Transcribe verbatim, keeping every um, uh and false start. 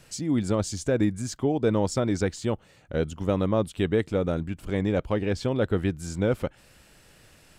où ils ont assisté à des discours dénonçant les actions euh, du gouvernement du Québec là, dans le but de freiner la progression de la covid dix-neuf.